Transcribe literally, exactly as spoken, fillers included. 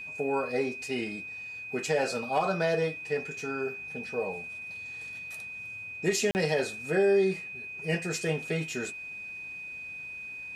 four A T, which has an automatic temperature control. This unit has very interesting features.